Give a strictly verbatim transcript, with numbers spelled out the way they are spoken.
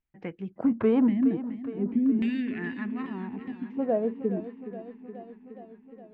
peut-être les couper même, au lieu de, heu, avoir à à faire quelque chose avec ces mots.